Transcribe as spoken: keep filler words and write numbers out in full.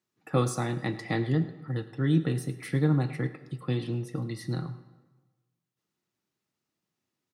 Cosine and tangent are the three basic trigonometric equations you'll need to know.